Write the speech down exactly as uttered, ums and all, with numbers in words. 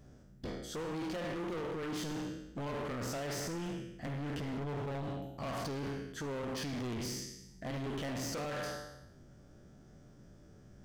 So we can do the operation more precisely, and you can go home after two or three days, and you can start